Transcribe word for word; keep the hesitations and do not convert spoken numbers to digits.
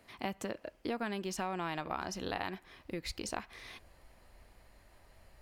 Että jokainen kisa on aina vaan silleen yksi kisa.